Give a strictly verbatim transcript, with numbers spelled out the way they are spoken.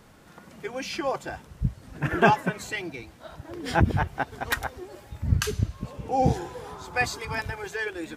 It was shorter, and often singing. Ooh, especially when there was Zulus